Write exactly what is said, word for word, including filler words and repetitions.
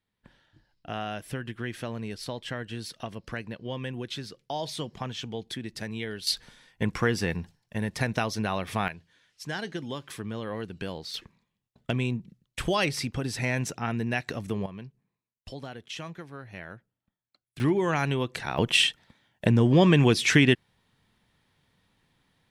uh, third-degree felony assault charges of a pregnant woman, which is also punishable two to ten years in prison and a ten thousand dollars fine. It's not a good look for Miller or the Bills. I mean, twice he put his hands on the neck of the woman, pulled out a chunk of her hair, threw her onto a couch, and the woman was treated